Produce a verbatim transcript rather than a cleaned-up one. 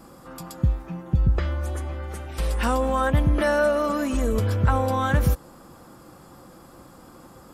I wanna know you, I wanna